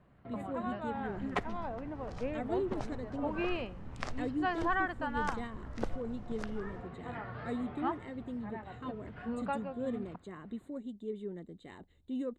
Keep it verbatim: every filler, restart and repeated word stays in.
거기 입사해서 살아 그랬잖아. Before he gives you another job, are you doing everything in your power to do good in that job before he gives you another job? Do you